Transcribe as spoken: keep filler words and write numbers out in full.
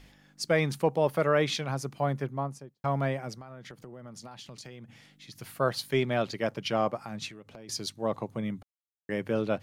Spain's Football Federation has appointed Montse Tomé as manager of the women's national team. She's the first female to get the job, and she replaces World Cup winning Bilda,